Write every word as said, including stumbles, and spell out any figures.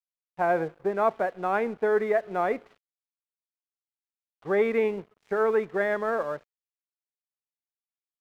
have been up at nine thirty at night grading Shirley Grammer or